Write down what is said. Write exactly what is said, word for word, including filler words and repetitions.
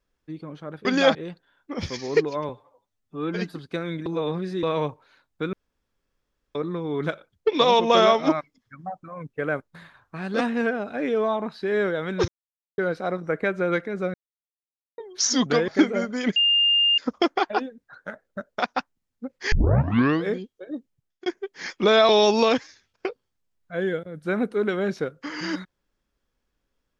امريكا مش عارف ايه قول بتاع لي. ايه. فبقول له اه. بيقول لي انت بتتكلم انجليزي ولا انجليزي؟ اه. بقول له لا. لا خلاص قلت والله له يا لا، عم. انا جمعت نوع من الكلام. آه لا ايوه ما اعرفش ايه، ويعمل لي كده مش عارف ده كذا ده كذا ده سوكا ايه كذا. دين. ايوه ايه ايه. لا يا عم والله. ايوه زي ما تقول يا باشا.